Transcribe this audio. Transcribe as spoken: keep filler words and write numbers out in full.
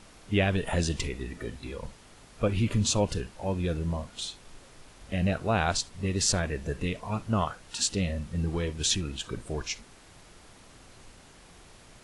The abbot hesitated a good deal, but he consulted all the other monks, and at last they decided that they ought not to stand in the way of Vasily's good fortune.